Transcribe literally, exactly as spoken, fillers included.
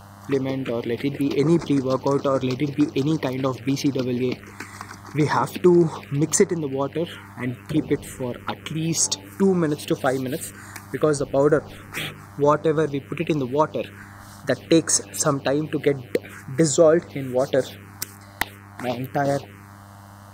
supplement, or let it be any pre-workout, or let it be any kind of B C A A, we have to mix it in the water and keep it for at least two minutes to five minutes, because the powder, whatever we put it in the water, that takes some time to get dissolved in water. My entire